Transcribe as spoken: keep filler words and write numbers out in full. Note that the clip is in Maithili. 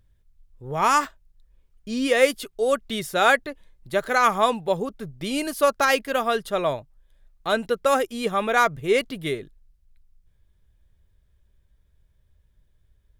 वाह! ई अछि ओ टी शर्ट जकरा हम बहुत दिनसँ ताकि रहल छलहुँ। अन्ततः ई हमरा भेटि गेल।